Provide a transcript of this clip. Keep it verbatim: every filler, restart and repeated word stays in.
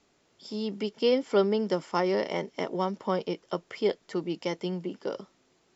he began filming the fire and at one point IT appeared to be getting bigger